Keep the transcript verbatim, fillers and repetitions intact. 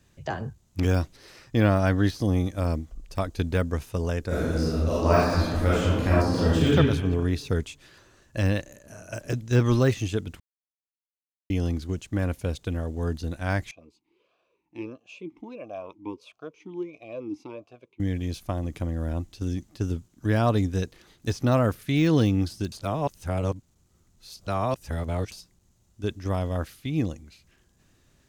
done. Yeah. You know, I recently um, talked to Deborah Fileta, a licensed professional counselor. She took us from the research and uh, the relationship between feelings which manifest in our words and actions. And she pointed out, both scripturally and the scientific community is finally coming around to the to the reality that it's not our feelings that stop stop that drive our feelings.